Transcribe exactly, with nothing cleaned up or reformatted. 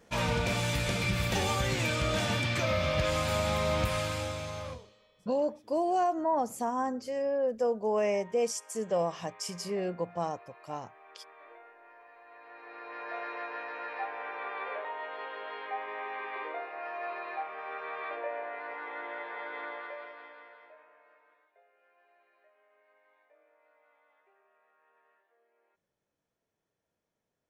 ここはもうさんじゅうど超えで湿度 はちじゅうごパーセント とか。